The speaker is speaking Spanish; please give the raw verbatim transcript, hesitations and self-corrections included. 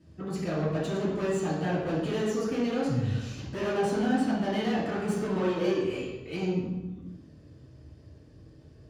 La música guapachosa puede saltar cualquiera de esos géneros, mm. pero la Sonora Santanera creo que es como... Eh, eh, eh,